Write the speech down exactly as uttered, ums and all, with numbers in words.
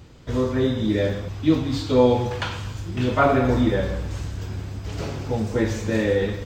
Vorrei dire, io ho visto mio padre morire con queste